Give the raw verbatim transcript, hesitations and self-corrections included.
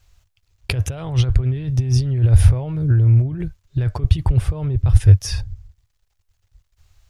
Kata en japonais désigne la forme, le moule, la copie conforme et parfaite.